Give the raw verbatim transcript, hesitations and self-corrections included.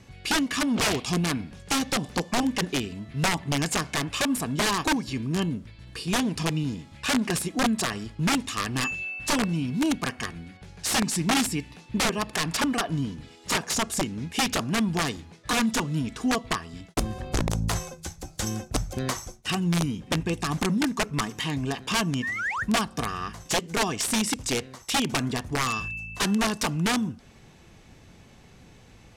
เพียงคำเว้าเท่านั้นแต่ต้องตกลงกันเองนอกเหนือจากการทำสัญญากู้ยืมเงินเพียงเท่านี้ท่านก็สิอุ่นใจในฐานะเจ้าหนี้มีประกันซึ่งสิมีสิทธิ์ได้รับการชำระหนี้จากทรัพย์สินที่จำนำไว้ก่อนเจ้าหนี้ทั่วไปทั้งนี้เป็นไปตามประมวลกฎหมายแพ่งและพาณิชย์มาตราเจ็ดร้อยสี่สิบเจ็ดที่บัญญัติว่าอันว่าจำนำ